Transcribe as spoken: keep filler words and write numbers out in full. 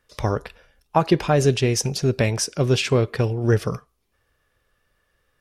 Park occupies adjacent to the banks of the Schuylkill River.